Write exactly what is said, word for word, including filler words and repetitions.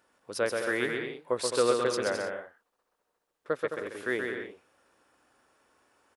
Was I free or still a prisoner? Perfectly free.